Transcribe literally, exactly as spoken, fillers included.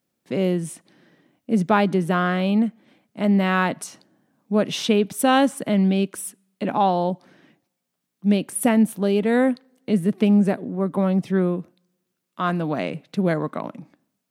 is is by design, and that what shapes us and makes it all make sense later is the things that we're going through on the way to where we're going.